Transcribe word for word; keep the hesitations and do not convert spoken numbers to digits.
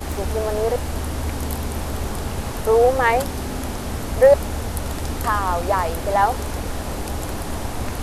อย่าพิมพ์วันนี้รู้ไหมเรื่องข่าวใหญ่ไปแล้ว